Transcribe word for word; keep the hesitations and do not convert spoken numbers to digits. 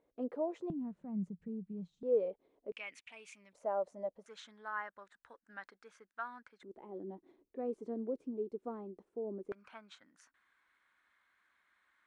In cautioning her friends the previous year against placing themselves in a position liable to put them at a disadvantage with Eleanor, Grace had unwittingly divined the former's intentions.